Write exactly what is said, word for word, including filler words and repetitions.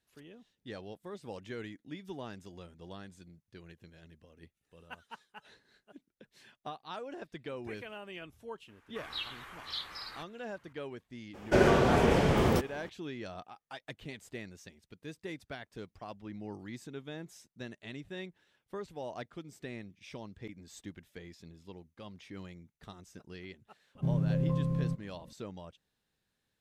for you? Yeah, well, first of all, Jody, leave the Lions alone. The Lions didn't do anything to anybody. But uh, uh, I would have to go Picking with... Picking on the unfortunate. Yeah, I mean, come on. I'm going to have to go with the... New it actually, uh, I, I can't stand the Saints, but this dates back to probably more recent events than anything. First of all, I couldn't stand Sean Payton's stupid face and his little gum chewing constantly and all that. He just pissed me off so much.